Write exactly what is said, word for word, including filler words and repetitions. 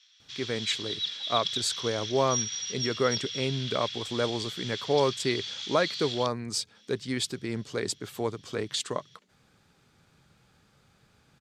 eventually up to square one, and you're going to end up with levels of inequality like the ones that used to be in place before the plague struck.